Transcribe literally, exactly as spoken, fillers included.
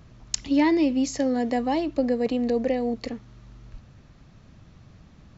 яна и висала давай поговорим доброе утро